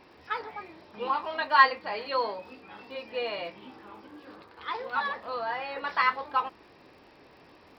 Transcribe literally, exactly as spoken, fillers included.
Kung akong nagalit sa iyo, sige. Kung ako, oh, ay matakot ka.